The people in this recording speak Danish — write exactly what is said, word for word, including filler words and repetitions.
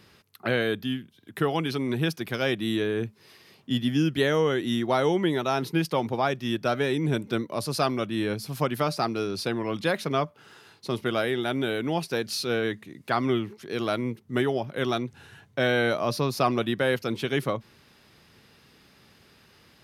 Øh, de kører rundt i sådan en hestekaret i, øh, i de hvide bjerge i Wyoming, og der er en snestorm på vej, de, der er ved at indhente dem, og så, samler de, så får de først samlet Samuel L. Jackson op, som spiller en eller anden øh, nordstats øh, gammel, et eller andet major, et eller andet, øh, og så samler de bagefter en sheriff op.